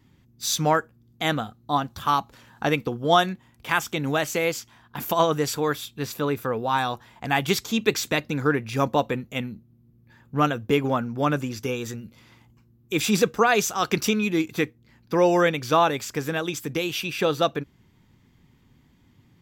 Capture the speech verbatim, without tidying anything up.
Smart Emma on top. I think the one, Cascanueces, I follow this horse, this filly for a while, and I just keep expecting her to jump up and, and run a big one one of these days. And if she's a price, I'll continue to, to throw her in exotics, because then at least the day she shows up and